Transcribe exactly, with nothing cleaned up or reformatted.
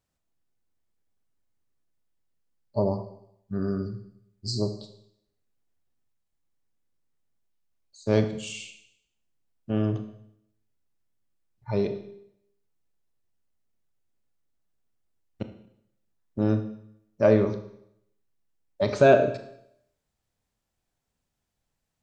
طبعا. مم. بالظبط. ساكش. مم. حقيقة. مم. أيوه. يعني كفاية.